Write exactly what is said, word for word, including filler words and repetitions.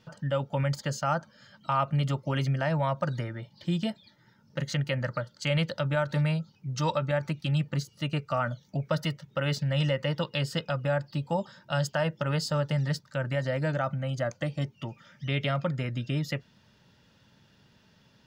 Documents के साथ आपने जो कॉलेज मिला है वहाँ पर देवे। ठीक है। परीक्षण केंद्र पर चयनित अभ्यर्थियों में जो अभ्यर्थी किन्हीं परिस्थिति के कारण उपस्थित प्रवेश नहीं लेते हैं तो ऐसे अभ्यर्थी को अस्थायी प्रवेश स्वतः निरस्त कर दिया जाएगा अगर आप नहीं जाते हैं तो। डेट यहाँ पर दे दी गई।